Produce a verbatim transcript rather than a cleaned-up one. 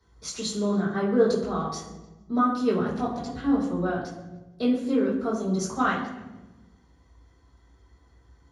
Mistress Lorna, I will depart. Mark you, I thought that a powerful word, in fear of causing disquiet.